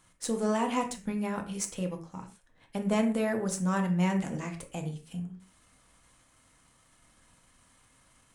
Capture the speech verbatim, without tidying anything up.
So the lad had to bring out his tablecloth, and then there was not a man that lacked anything.